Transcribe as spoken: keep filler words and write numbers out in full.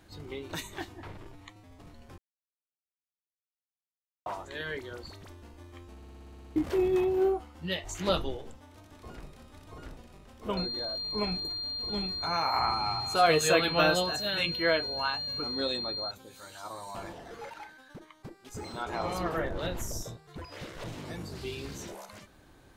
To me. Oh, there he goes. Next level. Oh my god. Ah. Sorry, second best. I think you're at last. I'm really in like last place right now. I don't know why. This is not how it's Alright, let's... M's and beans.